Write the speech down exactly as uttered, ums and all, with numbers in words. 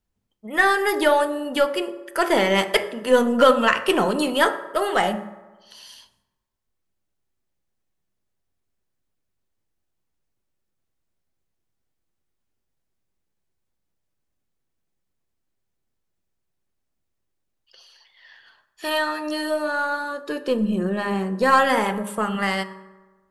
nó nó vô vô cái có thể là ít gần gần lại cái nỗi nhiều nhất, đúng không bạn? Theo như ờ, tôi tìm hiểu là do là một phần là